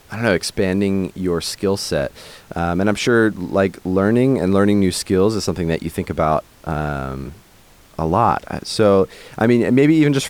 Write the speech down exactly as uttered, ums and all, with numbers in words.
I don't know, expanding your skill set. Um, and I'm sure like learning and learning new skills is something that you think about um, a lot. So, I mean, maybe even just